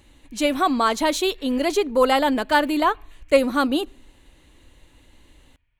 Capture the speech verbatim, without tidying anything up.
जेव्हा माझ्याशी इंग्रजीत बोलायला नकार दिला तेव्हा मी